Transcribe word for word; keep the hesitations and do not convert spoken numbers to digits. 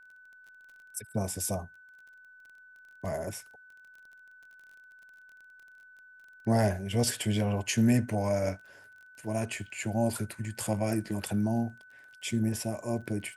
C'est ça, c'est ça. Ouais, c'est- ouais, je vois ce que tu veux dire. Genre, tu mets pour, euh, voilà, tu, tu rentres et tout du travail, de l'entraînement, tu mets ça, hop, tu